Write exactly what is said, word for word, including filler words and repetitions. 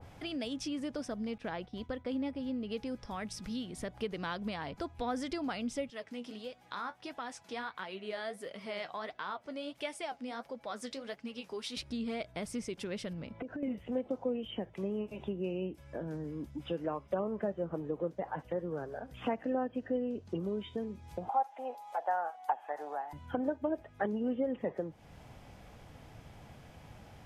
नई चीजें तो सबने ट्राई की, पर कहीं ना कहीं नेगेटिव थॉट्स भी सबके दिमाग में आए। तो पॉजिटिव माइंडसेट रखने के लिए आपके पास क्या आइडियाज है और आपने कैसे अपने आप को पॉजिटिव रखने की कोशिश की है ऐसी सिचुएशन में? देखो, इसमें तो कोई शक नहीं है कि ये जो लॉकडाउन का जो हम लोगों पे असर हुआ ना, साइकोलॉजिकल इमोशनल बहुत ही ज्यादा असर हुआ है। हम लोग बहुत अनयूजुअल